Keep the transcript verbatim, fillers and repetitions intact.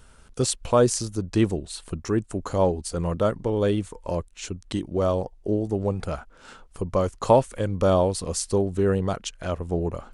This place is the devil's for dreadful colds, and I don't believe I should get well all the winter, for both cough and bowels are still very much out of order.